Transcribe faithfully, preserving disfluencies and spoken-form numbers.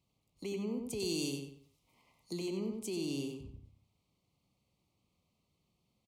ลิ้นจี่ลิ้นจี่